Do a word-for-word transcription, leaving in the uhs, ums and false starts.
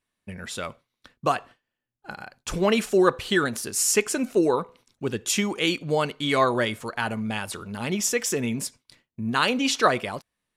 or so. But uh, twenty-four appearances, six and four with a two point eight one E R A for Adam Mazur. ninety-six innings, ninety strikeouts,